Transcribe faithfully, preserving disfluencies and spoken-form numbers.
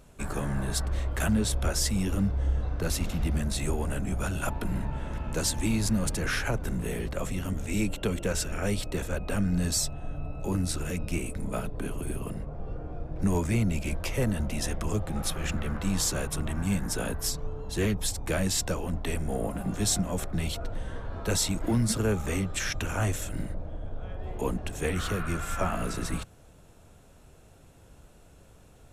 gekommen ist, kann es passieren, dass sich die Dimensionen überlappen, dass Wesen aus der Schattenwelt auf ihrem Weg durch das Reich der Verdammnis unsere Gegenwart berühren. Nur wenige kennen diese Brücken zwischen dem Diesseits und dem Jenseits. Selbst Geister und Dämonen wissen oft nicht, dass sie unsere Welt streifen und welcher Gefahr sie sich